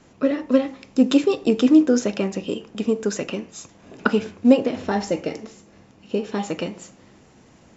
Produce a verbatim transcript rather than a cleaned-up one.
wait ah wait ah you give me you give me two seconds okay give me two seconds okay make that five seconds okay five seconds